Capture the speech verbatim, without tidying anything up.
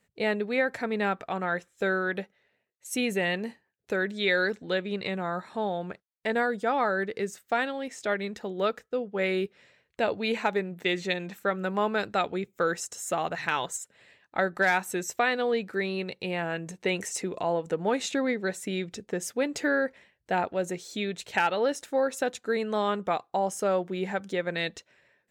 And we are coming up on our third season, third year living in our home, and our yard is finally starting to look the way that we have envisioned from the moment that we first saw the house. Our grass is finally green, and thanks to all of the moisture we received this winter, that was a huge catalyst for such green lawn, but also we have given it